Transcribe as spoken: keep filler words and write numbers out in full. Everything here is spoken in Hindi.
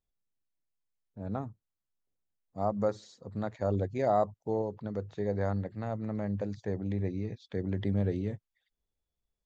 है ना। आप बस अपना ख्याल रखिए, आपको अपने बच्चे का ध्यान रखना है, अपना मेंटल स्टेबली रहिए, स्टेबिलिटी में रहिए।